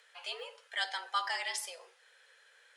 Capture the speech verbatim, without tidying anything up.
Tímid, però tampoc agressiu.